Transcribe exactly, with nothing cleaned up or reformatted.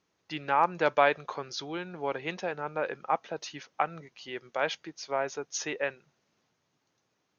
Die Namen der beiden Konsuln wurde hintereinander im Ablativ angegeben, beispielsweise „C N“.